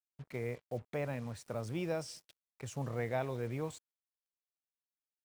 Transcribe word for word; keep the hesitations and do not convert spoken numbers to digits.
que opera en nuestras vidas, que es un regalo de Dios.